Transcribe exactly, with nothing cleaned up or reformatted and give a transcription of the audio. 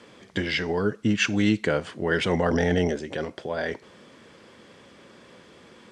du jour each week of where's Omar Manning? Is he going to play?